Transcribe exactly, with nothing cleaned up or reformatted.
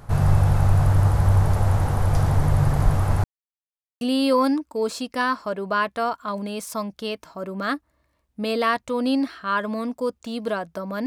ग्लियोन कोशिकाहरूबाट आउने सङ्केतहरूमा मेलाटोनिन हार्मोनको तीव्र दमन